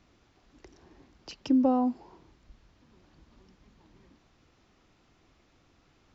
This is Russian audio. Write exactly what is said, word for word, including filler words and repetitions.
тикибау